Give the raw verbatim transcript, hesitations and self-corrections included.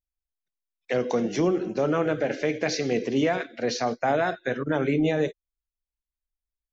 El conjunt dóna una perfecta simetria ressaltada per una línia de color.